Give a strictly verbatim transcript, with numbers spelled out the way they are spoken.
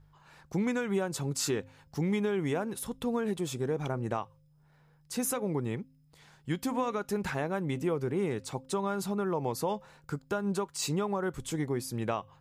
국민을 위한 정치, 국민을 위한 소통을 해주시기를 바랍니다. 칠사공구 님, 유튜브와 같은 다양한 미디어들이 적정한 선을 넘어서 극단적 진영화를 부추기고 있습니다.